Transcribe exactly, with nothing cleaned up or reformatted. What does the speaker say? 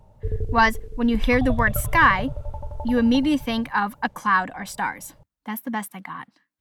was when you hear the word sky, you immediately think of a cloud or stars. That's the best I got.